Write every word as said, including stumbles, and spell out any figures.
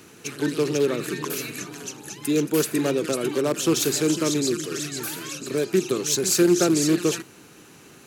Puntos neurálgicos. Tiempo estimado para el colapso, sesenta minutos. Repito, sesenta minutos.